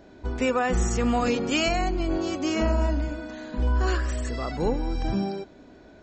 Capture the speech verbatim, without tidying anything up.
Ты восьмой день недели, ах, свобода.